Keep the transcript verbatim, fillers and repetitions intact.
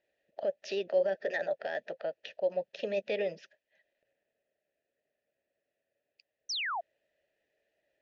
こっち語学なのかとか結構もう決めてるんですか？